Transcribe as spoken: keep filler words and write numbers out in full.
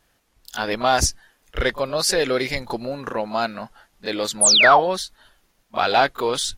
Además, reconoce el origen común romano de los moldavos, valacos